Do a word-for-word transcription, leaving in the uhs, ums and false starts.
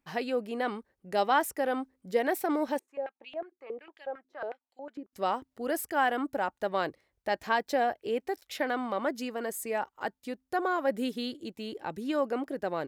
सहयोगिनं गवास्करं, जनसमूहस्य प्रियं तेण्डुल्करं च कूजित्वा पुरस्कारं प्राप्तवान्, तथा च एतत् क्षणं मम जीवनस्य अत्युत्तमावधिः इति अभियोगं कृतवान्।